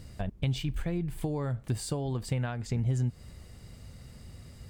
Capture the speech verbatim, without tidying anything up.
And she prayed for the soul of Saint Augustine, his